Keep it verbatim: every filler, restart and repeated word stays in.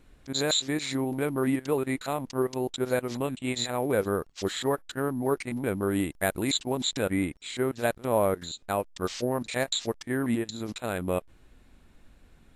possess visual memory ability comparable to that of monkeys. However, for short-term working memory, at least one study showed that dogs outperform cats for periods of time.